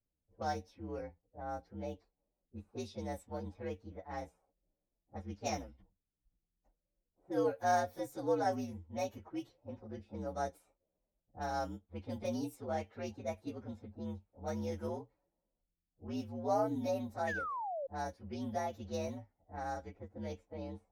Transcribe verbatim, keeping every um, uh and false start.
try to uh, to make decision as more interactive as as we can. So uh, first of all, I will make a quick introduction about um, the company. So I created Activo Consulting one year ago with one main target, uh, to bring back again uh, the customer experience